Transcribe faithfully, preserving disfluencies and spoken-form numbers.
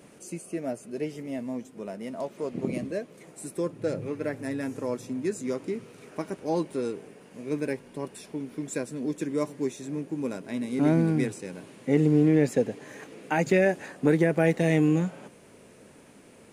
sistemasi, rejimi ham mavjud bo'ladi. Ya'ni off-road bo'lganda siz to'rtta g'ildirakni aylantira olishingiz yoki faqat olti g'ildirak tortish funksiyasini o'chirib yoqib qo'yishingiz mumkin bo'ladi. Aynan ellik ming versiyada. ellik ming versiyada. Aka, bir gap aytayimmi?